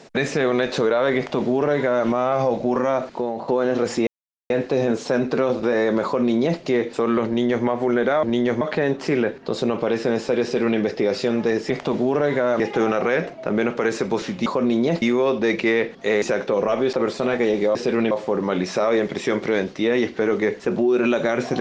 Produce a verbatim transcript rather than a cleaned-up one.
Parece un hecho grave que esto ocurra y que además ocurra con jóvenes residentes en centros de mejor niñez, que son los niños más vulnerados, niños más que en Chile. Entonces nos parece necesario hacer una investigación de si esto ocurre y que esto es una red. También nos parece positivo mejor niñez, de que eh, se actuó rápido esa persona, que haya que hacer un formalizado y en prisión preventiva, y espero que se pudre en la cárcel